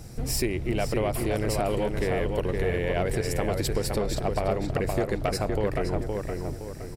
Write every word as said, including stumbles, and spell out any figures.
Sí, y la aprobación, sí, y la aprobación es algo que, es algo por lo que, que a veces estamos dispuestos a pagar un precio que pasa por...